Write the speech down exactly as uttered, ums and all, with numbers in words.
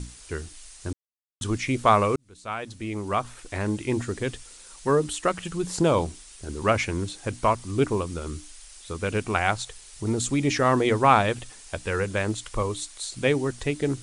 and the which he followed, besides being rough and intricate, were obstructed with snow, and the Russians had thought little of them, so that at last, when the Swedish army arrived at their advanced posts, they were taken